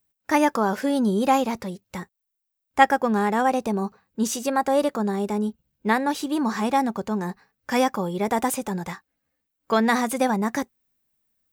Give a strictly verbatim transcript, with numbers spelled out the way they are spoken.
かや子は不意にイライラと言った。貴子が現れても西島とエリコの間に何のひびも入らぬことがかや子を苛立たせたのだ。こんなはずではなかった。